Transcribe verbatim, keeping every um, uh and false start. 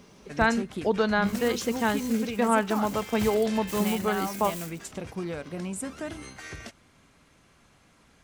Sen o dönemde işte kendisinin hiçbir harcamada payı olmadığını böyle ispat...